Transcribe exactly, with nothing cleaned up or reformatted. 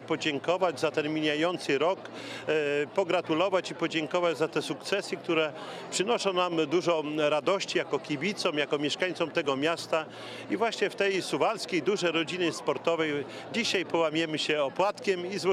Podziękować za ten mijający rok, pogratulować i podziękować za te sukcesy, które przynoszą nam dużo radości jako kibicom, jako mieszkańcom tego miasta. I właśnie w tej suwalskiej, dużej rodzinie sportowej dzisiaj połamiemy się opłatkiem i złożymy